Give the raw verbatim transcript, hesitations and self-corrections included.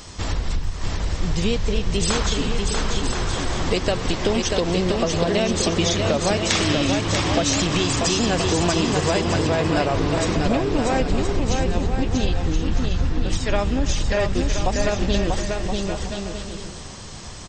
Две-три тысячи. Это при том, что мы не позволяем себе шиковать, и почти весь день нас дома не бывает, мы бываем на работе. Днем бывает, бывает, будние дни, но все равно считают по сравнению с